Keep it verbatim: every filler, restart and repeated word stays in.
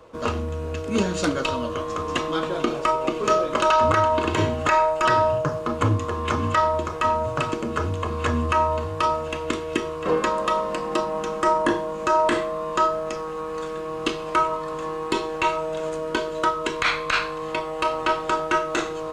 ये है संगत हमारा माशाअल्लाह।